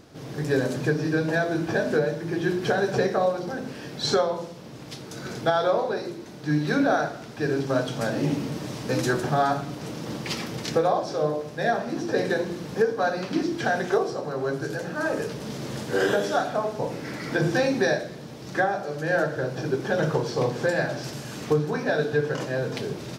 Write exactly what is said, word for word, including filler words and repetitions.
Again, because he doesn't have the ten billion dollars, because you're trying to take all his money. So not only do you not get as much money in your pot, but also now he's taking his money, he's trying to go somewhere with it and hide it. That's not helpful. The thing that got America to the pinnacle so fast was we had a different attitude.